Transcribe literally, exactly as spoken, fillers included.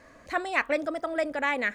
ถ้าไม่อยากเล่นก็ไม่ต้องเล่นก็ได้นะ